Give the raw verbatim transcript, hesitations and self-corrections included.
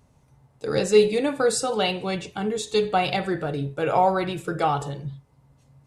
There is a universal language understood by everybody but already forgotten.